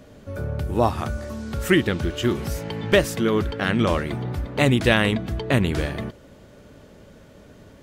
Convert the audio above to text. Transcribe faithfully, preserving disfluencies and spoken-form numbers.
Vaahak, freedom to choose. Best load and lorry. Anytime, anywhere.